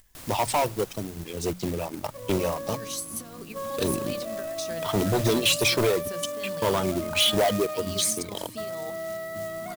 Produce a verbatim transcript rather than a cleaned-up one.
Daha fazla tanınıyor Zeki Müren'den dünyada. Yani, hani bugün işte şuraya gittik falan gibi bir şeyler de yapabilirsin yani.